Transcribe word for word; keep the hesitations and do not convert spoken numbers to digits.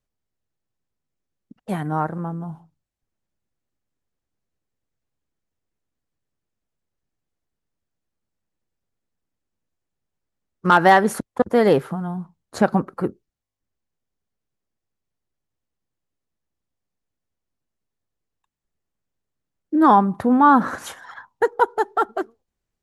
Che è norma, mo? Ma aveva visto il tuo telefono? Cioè, com- co- no, tu ma...